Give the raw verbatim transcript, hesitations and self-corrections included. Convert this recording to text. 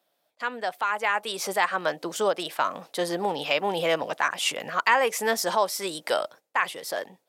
他们的发家地是在他们读书的地方，就是慕尼黑慕尼黑的某个大学。然后 Alex 那时候是一个大学生，